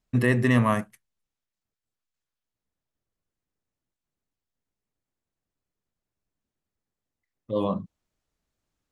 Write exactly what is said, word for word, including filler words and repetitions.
انت ايه الدنيا معاك؟ طبعا.